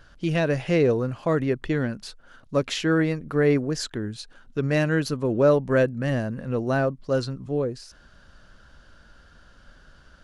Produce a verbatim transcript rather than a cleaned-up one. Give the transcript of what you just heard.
He had a hale and hearty appearance, luxuriant grey whiskers, the manners of a well-bred man, and a loud, pleasant voice.